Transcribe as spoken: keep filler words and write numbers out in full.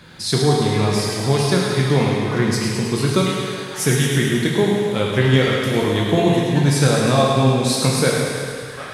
Сьогодні у нас в гостях відомий український композитор Сергій Федютиков, прем'єра твору якого відбудеться на одному з концертів.